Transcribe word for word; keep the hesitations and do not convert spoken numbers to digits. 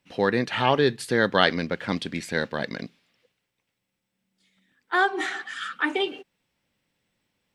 important? How did Sarah Brightman become to be Sarah Brightman? Um, I think